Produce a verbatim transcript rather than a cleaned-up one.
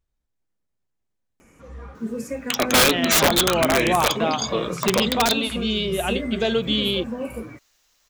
Eh, allora, guarda, se mi parli di, a livello di